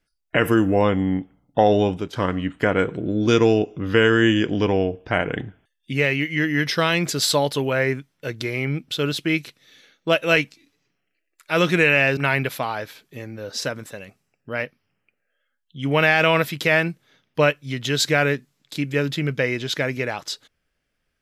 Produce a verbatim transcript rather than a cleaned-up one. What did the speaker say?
everyone all of the time. You've got a little, very little padding. Yeah, you're you're trying to salt away a game, so to speak. Like like I look at it as nine to five in the seventh inning, right? You want to add on if you can, but you just got to keep the other team at bay. You just got to get outs.